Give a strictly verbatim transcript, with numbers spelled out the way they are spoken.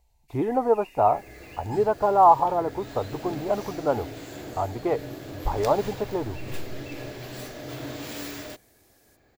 జీర్ణ వ్యవస్థ అన్ని రకాల ఆహారాలకు సర్దుకుంది అనుకుంటున్నాను. అందుకే భయం అనిపించట్లేదు.